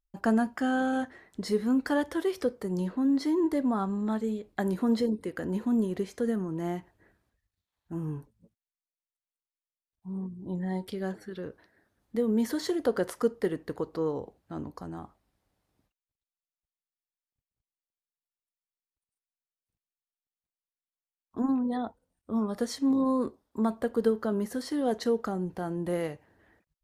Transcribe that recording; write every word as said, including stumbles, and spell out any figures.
なかなか自分から取る人って日本人でもあんまり、あ、日本人っていうか日本にいる人でもね、うん、うん、いない気がする。でも味噌汁とか作ってるってことなのかな。うん、いや、うん、私も全く同感。味噌汁は超簡単で、